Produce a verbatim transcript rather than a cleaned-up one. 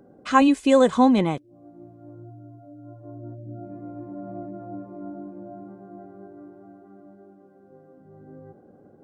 how you feel at home in it.